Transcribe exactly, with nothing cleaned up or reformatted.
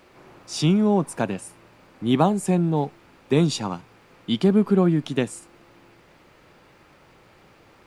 新大塚です。にばん線の電車は池袋行きです。